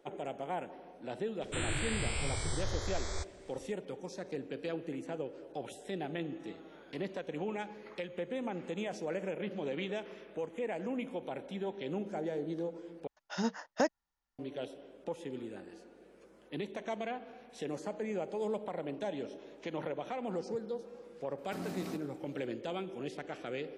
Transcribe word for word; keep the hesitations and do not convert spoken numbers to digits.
para pagar las deudas con Hacienda o la Seguridad Social, por cierto, cosa que el P P ha utilizado obscenamente en esta tribuna, el P P mantenía su alegre ritmo de vida porque era el único partido que nunca había vivido económicas posibilidades. En esta Cámara se nos ha pedido a todos los parlamentarios que nos rebajáramos los sueldos por parte de quienes los complementaban con esa caja B